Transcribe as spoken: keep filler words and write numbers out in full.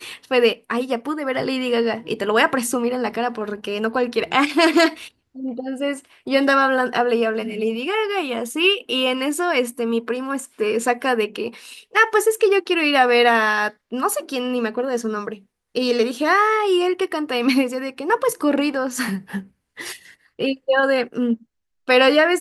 Fue de, ay, ya pude ver a Lady Gaga y te lo voy a presumir en la cara porque no cualquiera. Entonces yo andaba hablando, hablé y hablé de Lady Gaga y así, y en eso este mi primo este saca de que, ah, pues es que yo quiero ir a ver a no sé quién, ni me acuerdo de su nombre. Y le dije, ah, ¿y él qué canta? Y me decía de que, no, pues corridos. Y yo de, "Mm". Pero ya ves